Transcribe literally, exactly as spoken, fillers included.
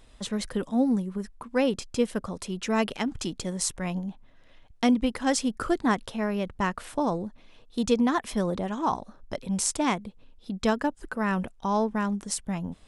Lazarus could only with great difficulty drag empty to the spring, and because he could not carry it back full, he did not fill it at all, but instead he dug up the ground all round the spring.